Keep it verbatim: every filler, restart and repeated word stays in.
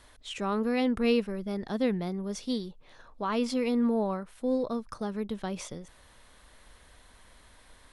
Stronger and braver than other men was he, wiser and more full of clever devices.